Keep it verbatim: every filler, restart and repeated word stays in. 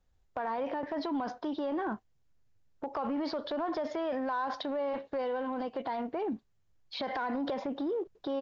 पढ़ाई लिखाई के साथ जो मस्ती की है ना, वो कभी भी सोचो ना, जैसे लास्ट में फेयरवेल होने के टाइम पे शैतानी कैसे की कि